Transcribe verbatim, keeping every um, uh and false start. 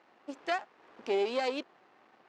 que debía ir